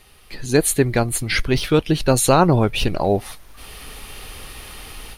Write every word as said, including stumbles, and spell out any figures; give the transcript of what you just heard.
setzt dem Ganzen sprichwörtlich das Sahnehäubchen auf.